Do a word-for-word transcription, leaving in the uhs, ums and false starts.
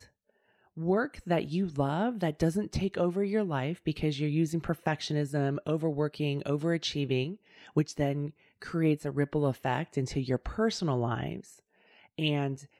Work that you love, that doesn't take over your life because you're using perfectionism, overworking, overachieving, which then creates a ripple effect into your personal lives. And